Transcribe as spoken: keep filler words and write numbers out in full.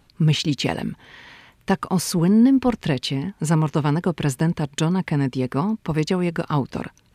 myślicielem. Tak o słynnym portrecie zamordowanego prezydenta Johna Kennedy'ego powiedział jego autor.